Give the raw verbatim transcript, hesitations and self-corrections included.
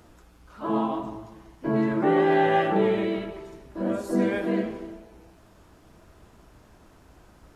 Come, Hellenic Pacific.